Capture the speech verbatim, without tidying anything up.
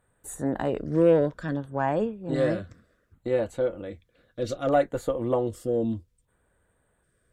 It's a raw kind of way, you know? Yeah, yeah, totally. It's, I like the sort of long form